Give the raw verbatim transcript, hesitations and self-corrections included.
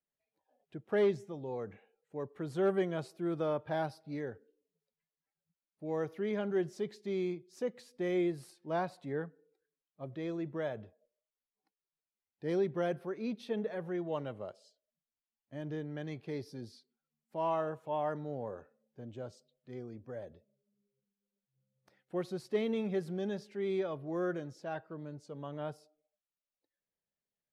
to praise the Lord for preserving us through the past year. For three hundred sixty-six days last year of daily bread. Daily bread for each and every one of us. And in many cases, far, far more than just daily bread. For sustaining His ministry of word and sacraments among us.